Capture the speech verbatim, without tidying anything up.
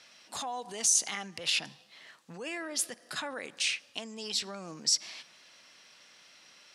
Call this ambition. Where is the courage in these rooms?